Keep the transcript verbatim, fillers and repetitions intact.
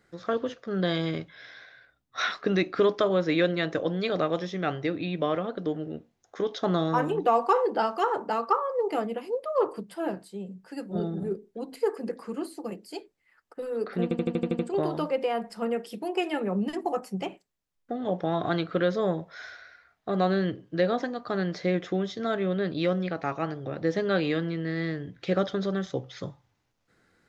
살고 싶은데, 하, 근데 그렇다고 해서 이 언니한테 언니가 나가주시면 안 돼요? 이 말을 하기 너무 아니, 그렇잖아. 나가는, 나가, 나가는 게 아니라 행동을 고쳐야지. 그게 뭐, 왜, 어, 어떻게 근데 그럴 수가 있지? 그, 그니까. 공중도덕에 대한 전혀 기본 개념이 없는 것 같은데? 그런가 봐. 아니, 그래서, 아, 나는 내가 생각하는 제일 좋은 시나리오는 이 언니가 나가는 거야. 내 생각에 이 언니는 개가 천선할 수 없어.